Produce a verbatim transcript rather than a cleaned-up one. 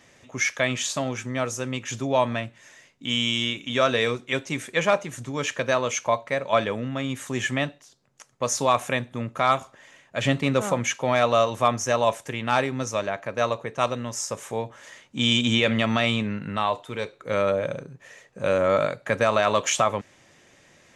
que os cães são os melhores amigos do homem. E, e olha, eu, eu, tive, eu já tive duas cadelas cocker. Olha, uma infelizmente passou à frente de um carro. A gente ainda oh. fomos com ela, levámos ela ao veterinário, mas olha, a cadela, coitada, não se safou. E, e a minha mãe, na altura, uh, uh, a cadela, ela gostava